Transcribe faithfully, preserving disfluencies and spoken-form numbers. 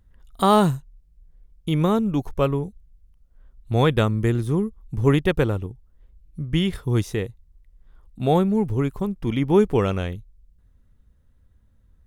আহ! ইমান দুখ পালোঁ। মই ডাম্বেলযোৰ ভৰিতে পেলালোঁ, বিষ হৈছে। মই মোৰ ভৰিখন তুলিবই পৰা নাই।